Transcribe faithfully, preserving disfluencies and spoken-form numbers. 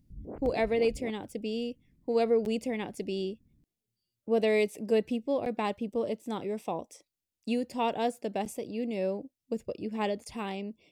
whoever they turn out to be, whoever we turn out to be, whether it's good people or bad people, it's not your fault. You taught us the best that you knew with what you had at the time.